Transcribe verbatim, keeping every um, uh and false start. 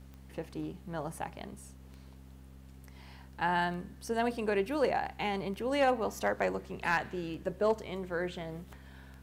fifty milliseconds. Um, so then we can go to Julia, and in Julia we'll start by looking at the, the built-in version